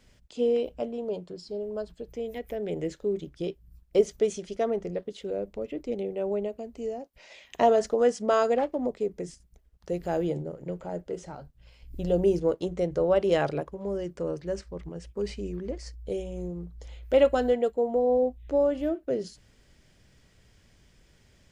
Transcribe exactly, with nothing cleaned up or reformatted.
¿Qué alimentos tienen más proteína? También descubrí que específicamente la pechuga de pollo tiene una buena cantidad. Además, como es magra, como que pues te cae bien, no, no cae pesado. Y lo mismo, intento variarla como de todas las formas posibles. Em, pero cuando no como pollo, pues